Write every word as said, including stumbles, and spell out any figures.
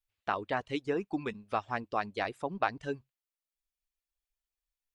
tạo ra thế giới của mình và hoàn toàn giải phóng bản thân.